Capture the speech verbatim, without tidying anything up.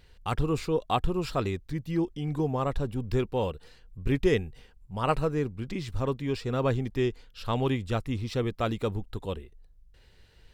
আঠারোশো আঠারো সালে তৃতীয় ইঙ্গ মারাঠা যুদ্ধের পর ব্রিটেন মারাঠাদের ব্রিটিশ ভারতীয় সেনাবাহিনীতে সামরিক জাতি হিসাবে তালিকাভুক্ত করে।